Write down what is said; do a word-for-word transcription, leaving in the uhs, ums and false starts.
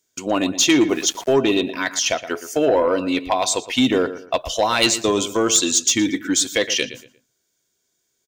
one and two, but it's quoted in Acts chapter four, and the Apostle Peter applies those verses to the crucifixion.